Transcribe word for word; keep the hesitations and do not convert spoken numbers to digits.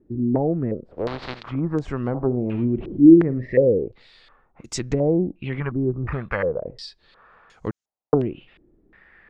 moments where we said, Jesus, remember me, and we would hear him say, hey, today you're going to be with me in paradise. Or,